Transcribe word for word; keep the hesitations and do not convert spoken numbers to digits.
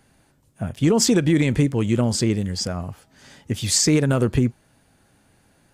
Uh, if you don't see the beauty in people, you don't see it in yourself. If you see it in other people,